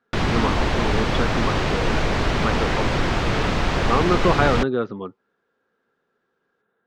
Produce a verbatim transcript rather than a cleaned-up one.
那么好，那我就再去买一个麦克风。然后那时候还有那个什么